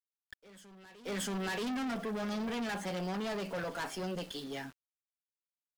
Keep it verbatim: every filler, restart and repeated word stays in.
El submarino no tuvo nombre en la ceremonia de colocación de quilla.